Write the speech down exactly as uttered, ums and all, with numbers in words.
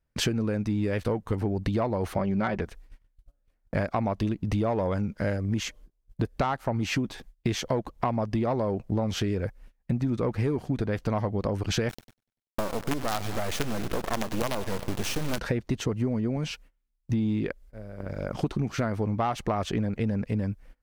Sunderland die heeft ook bijvoorbeeld Diallo van United. Uh, Amad Diallo. En uh, Mich- de taak van Michoud is ook Amad Diallo lanceren. En die doet het ook heel goed. Daar heeft er nog ook wat over gezegd. Uh, op huurbasis bij Sunderland doet ook Amad Diallo het heel goed. Dus Sunderland geeft dit soort jonge jongens die uh, goed genoeg zijn voor een basisplaats in een, in een, in een